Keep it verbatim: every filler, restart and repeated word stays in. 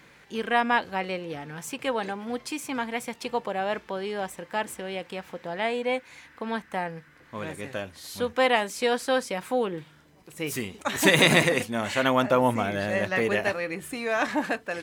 y Rama Galeliano. Así que bueno, muchísimas gracias, chicos, por haber podido acercarse hoy aquí a Foto al Aire. ¿Cómo están? Hola, gracias. ¿Qué tal? Súper ansiosos y a full. Sí. Sí. sí. No, ya no aguantamos sí, más. La, la, la cuenta regresiva hasta el